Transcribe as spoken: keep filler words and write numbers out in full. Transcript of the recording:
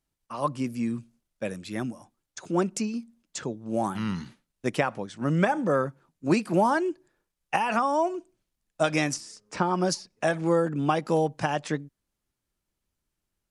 I'll give you BetMGM will. twenty to one. Mm. The Cowboys. Remember, week one at home against Thomas, Edward, Michael, Patrick,